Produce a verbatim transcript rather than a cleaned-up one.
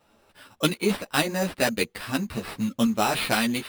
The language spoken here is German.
und ist eines der bekanntesten und wahrscheinlich